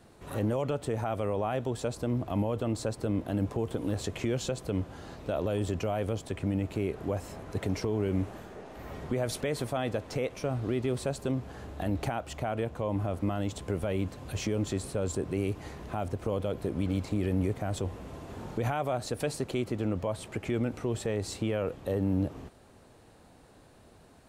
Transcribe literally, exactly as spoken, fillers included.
In order to have a reliable system, a modern system, and importantly a secure system that allows the drivers to communicate with the control room, we have specified a TETRA radio system, and CAPS CarrierCom have managed to provide assurances to us that they have the product that we need here in Newcastle. We have a sophisticated and robust procurement process here in